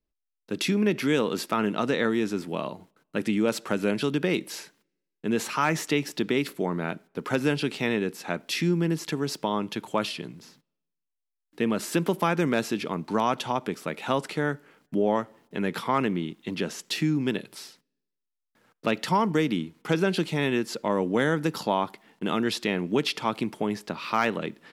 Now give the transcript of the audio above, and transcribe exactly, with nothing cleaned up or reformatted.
The two-minute drill is found in other areas as well, like the U S presidential debates. In this high-stakes debate format, the presidential candidates have two minutes to respond to questions. They must simplify their message on broad topics like healthcare, war, and the economy in just two minutes. Like Tom Brady, presidential candidates are aware of the clock and understand which talking points to highlight